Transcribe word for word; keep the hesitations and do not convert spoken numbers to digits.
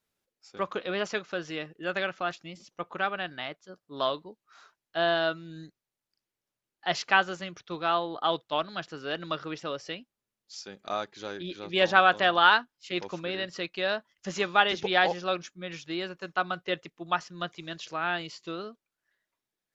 Sim. Procura... Eu já sei o que fazia. Já agora falaste nisso. Procurava na net, logo, um, as casas em Portugal autónomas, estás a ver? Numa revista ou assim. Sim. Ah, que já, e já viajava até lá, cheio de comida, não sei o quê. Fazia várias tipo, viagens oh... logo nos primeiros dias a tentar manter tipo, o máximo de mantimentos lá e isso tudo.